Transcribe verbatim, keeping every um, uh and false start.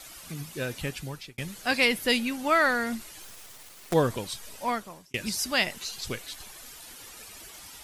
and uh, catch more chicken. Okay, so you were... Oracles. Oracles. Yes. You switched. Switched.